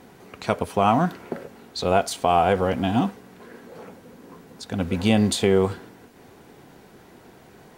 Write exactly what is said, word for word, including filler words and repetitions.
cup of flour. So that's five right now. It's going to begin to